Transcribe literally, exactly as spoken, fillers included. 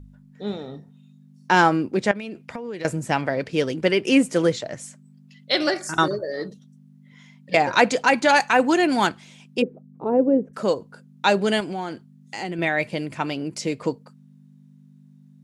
Mm. Um, which, I mean, probably doesn't sound very appealing, but it is delicious. It looks um, good. Yeah, I, do, I, do, I wouldn't want, if I was cook, I wouldn't want an American coming to cook